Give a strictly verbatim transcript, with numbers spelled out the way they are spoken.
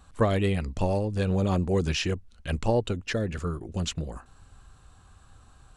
Friday and Paul then went on board the ship, and Paul took charge of her once more.